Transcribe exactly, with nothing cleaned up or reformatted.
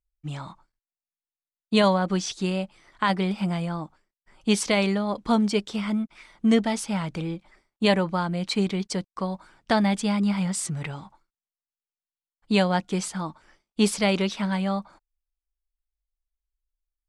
여호와 보시기에 악을 행하여 이스라엘로 범죄케 한 느밧의 아들 여로보암의 죄를 쫓고 떠나지 아니하였으므로 여호와께서 이스라엘을 향하여